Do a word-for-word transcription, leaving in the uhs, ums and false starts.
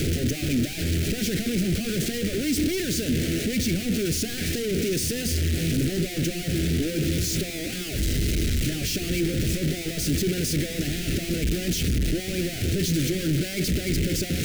Before dropping back. Pressure coming from Carter Fay, but Reese Peterson reaching home for the sack. Fay with the assist, and the Bulldog drive would stall out. Now Shawnee with the football less than two minutes to go in the half. Dominic Lynch rolling left. Pitches to Jordan Banks. Banks picks up